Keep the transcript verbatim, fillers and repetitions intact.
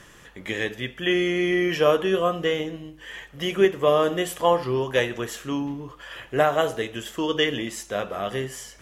Gret vi plija dur an den, digwet van estranjour gaet vwes flour, la ras deiz deus four de list a bares.